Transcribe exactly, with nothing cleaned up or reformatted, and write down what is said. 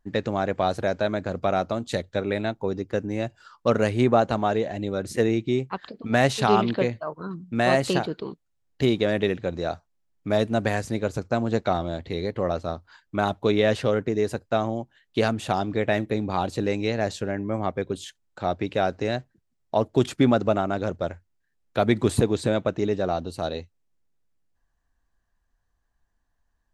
घंटे तुम्हारे पास रहता है, मैं घर पर आता हूँ, चेक कर लेना, कोई दिक्कत नहीं है। और रही बात हमारी एनिवर्सरी की, अब तो तुम मैं शाम डिलीट के करता होगा। मैं बहुत शा तेज हो तुम। ठीक है, मैंने डिलीट कर दिया। मैं इतना बहस नहीं कर सकता, मुझे काम है, ठीक है थोड़ा सा। मैं आपको ये अश्योरिटी दे सकता हूँ कि हम शाम के टाइम कहीं बाहर चलेंगे रेस्टोरेंट में, वहाँ पे कुछ खा पी के आते हैं। और कुछ भी मत बनाना घर पर, कभी गुस्से गुस्से में पतीले जला दो सारे।